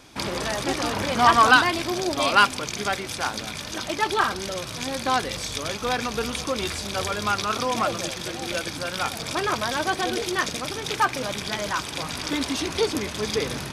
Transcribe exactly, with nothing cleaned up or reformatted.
No, no, la, no, l'acqua è privatizzata. No, e da quando? Eh, da adesso. È il governo Berlusconi e il sindaco Alemanno a Roma hanno deciso di privatizzare l'acqua. Ma no, ma è una cosa allucinante. Ma come si fa a privatizzare l'acqua? venti centesimi e puoi bere.